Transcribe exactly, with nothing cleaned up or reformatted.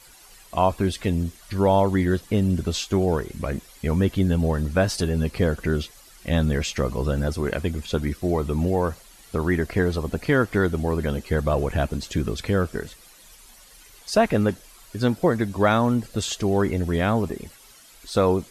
authors can draw readers into the story by, you know, making them more invested in the characters and their struggles. And as we, I think we've said before, the more the reader cares about the character, the more they're going to care about what happens to those characters. Second, the, it's important to ground the story in reality. So